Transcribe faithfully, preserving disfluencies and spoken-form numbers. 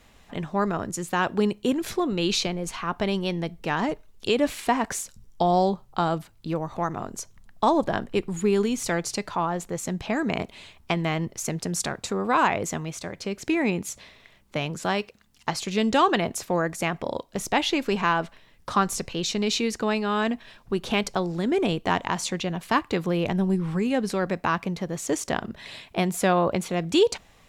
and hormones is that when inflammation is happening in the gut, it affects all of your hormones, all of them. It really starts to cause this impairment, and then symptoms start to arise and we start to experience things like estrogen dominance, for example. Especially if we have constipation issues going on, we can't eliminate that estrogen effectively, and then we reabsorb it back into the system. And so instead of detox,